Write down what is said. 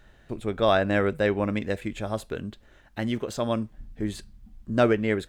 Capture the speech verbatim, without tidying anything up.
talk to a guy and they they want to meet their future husband, and you've got someone who's nowhere near as